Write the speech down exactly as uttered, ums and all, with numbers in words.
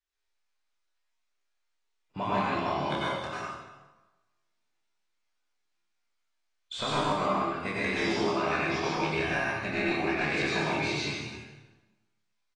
My love. Sanotaan, ettei suolainen sovi mitään ennen kuin menee se omisi.